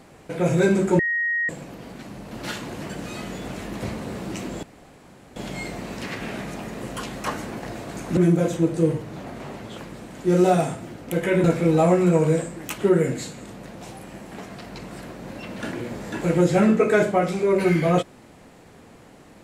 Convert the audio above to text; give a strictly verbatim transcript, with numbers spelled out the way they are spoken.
Referendum como members ಮತ್ತು ಎಲ್ಲ recording doctor ಲಾವಣ್ಯರವರೇ students doctor Sharan Prakash Patil ಅವರು ನಾನು ಭಾಳ